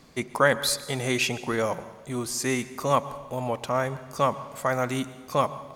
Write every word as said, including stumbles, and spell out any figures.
It cramps in Haitian Creole. You say clamp one more time, clamp, finally clamp.